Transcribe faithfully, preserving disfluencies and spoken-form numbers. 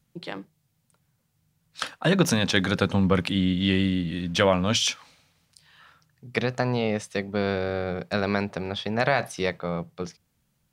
A jak oceniacie Gretę Thunberg i jej działalność? Greta nie jest jakby elementem naszej narracji jako polskiej